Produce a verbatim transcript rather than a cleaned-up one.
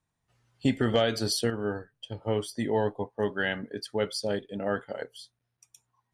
He provides a server to host the Oracle program, its website and archives.